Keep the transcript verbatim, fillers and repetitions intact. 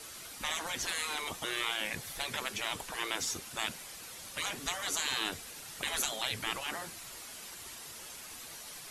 Every time I think of a joke premise that... There was a... There was a light bedwetter.